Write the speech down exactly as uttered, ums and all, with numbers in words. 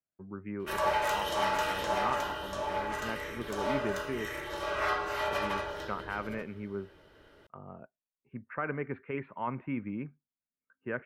review if it's complimentary or not complimentary. You can actually look at what you did too. He was not having it, and he was uh, he tried to make his case on T V. He actually